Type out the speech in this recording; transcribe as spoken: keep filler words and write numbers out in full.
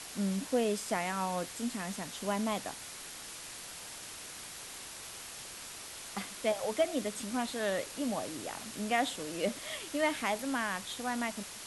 嗯，会想要经常想吃外卖的。对，我跟你的情况是一模一样，应该属于，因为孩子嘛，吃外卖可能。